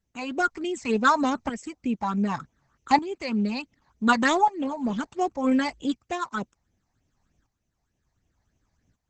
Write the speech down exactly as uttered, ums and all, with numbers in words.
ઐબકની સેવામાં પ્રસિદ્ધિ પામ્યા અને તેમને બદાઉનનો મહત્વપૂર્ણ એકતા આપ